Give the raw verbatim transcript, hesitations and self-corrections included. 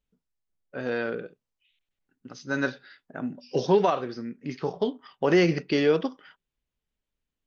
e, nasıl denir? Yani okul vardı bizim ilkokul. Oraya gidip geliyorduk.